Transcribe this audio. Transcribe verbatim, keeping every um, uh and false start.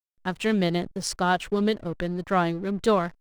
After a minute the Scotch woman opened the drawing-room door.